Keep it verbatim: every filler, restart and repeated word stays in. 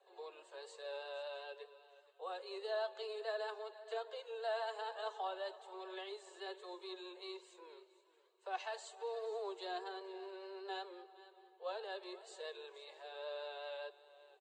الفساد وإذا قيل له اتق الله أخذته العزة بالإثم فحسبه جهنم ولبئس المهاد.